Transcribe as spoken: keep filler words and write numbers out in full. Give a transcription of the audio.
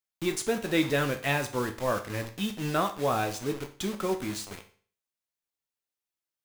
He had spent the day down at Asbury Park, and had eaten not wisely, but too copiously.